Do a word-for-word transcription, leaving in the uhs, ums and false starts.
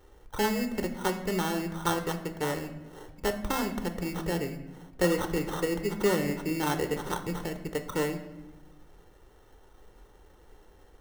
Connor could have hugged the man and hijacked again, but Pine kept him steady, though his face showed his joy as he nodded as Hackney said he declared.